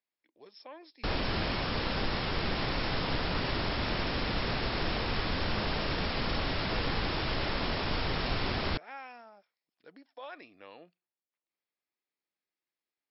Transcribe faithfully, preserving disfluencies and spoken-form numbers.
What songs do you... Ah, that'd be funny, no?